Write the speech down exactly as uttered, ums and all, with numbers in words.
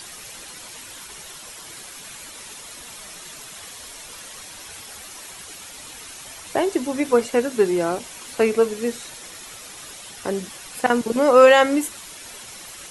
Bence bu bir başarıdır ya. Sayılabilir. Hani sen bunu öğrenmişsin.